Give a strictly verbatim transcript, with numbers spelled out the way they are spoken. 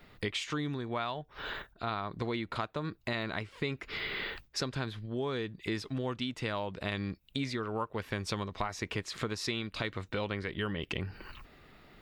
extremely well, uh, the way you cut them. And I think sometimes wood is more detailed and easier to work with than some of the plastic kits for the same type of buildings that you're making.